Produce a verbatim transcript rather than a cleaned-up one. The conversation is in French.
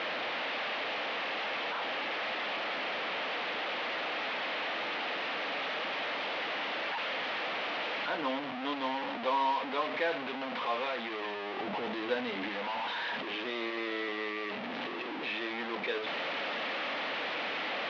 Ah non, non, non. Dans, dans le cadre de mon travail au, au cours des années, évidemment, j'ai, j'ai eu l'occasion